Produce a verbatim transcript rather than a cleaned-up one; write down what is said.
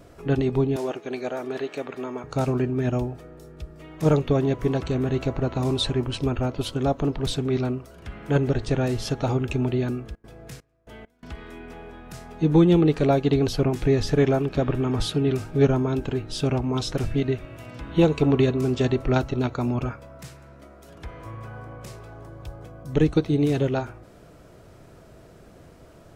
dan ibunya warga negara Amerika bernama Caroline Merrow. Orang tuanya pindah ke Amerika pada tahun seribu sembilan ratus delapan puluh sembilan dan bercerai setahun kemudian. Ibunya menikah lagi dengan seorang pria Sri Lanka bernama Sunil Wiramantri, seorang master vide yang kemudian menjadi pelatih Nakamura. Berikut ini adalah